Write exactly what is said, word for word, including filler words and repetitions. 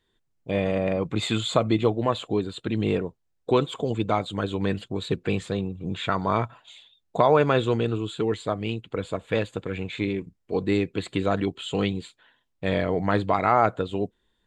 É, eu preciso saber de algumas coisas. Primeiro, quantos convidados mais ou menos que você pensa em, em chamar? Qual é mais ou menos o seu orçamento para essa festa, para a gente poder pesquisar ali opções é, o mais baratas ou